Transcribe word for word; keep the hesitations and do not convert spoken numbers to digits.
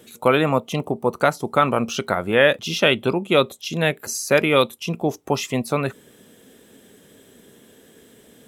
w kolejnym odcinku podcastu Kanban przy kawie. Dzisiaj drugi odcinek z serii odcinków poświęconych